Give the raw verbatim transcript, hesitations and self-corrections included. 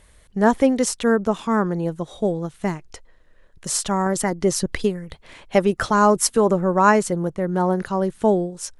Nothing disturbed the harmony of the whole effect. The stars had disappeared. Heavy clouds filled the horizon with their melancholy folds.